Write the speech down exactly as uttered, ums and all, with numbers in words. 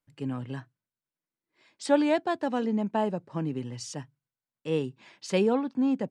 markkinoilla. Se oli epätavallinen päivä Ponyvillessä. Ei, se ei ollut niitä